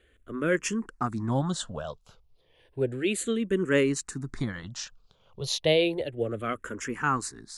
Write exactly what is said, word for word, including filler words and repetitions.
a merchant of enormous wealth, who had recently been raised to the peerage, was staying at one of our country houses.